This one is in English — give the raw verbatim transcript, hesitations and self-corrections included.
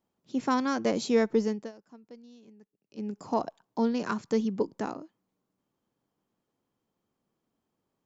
He found out that she represented a company in the, in court only after he booked out.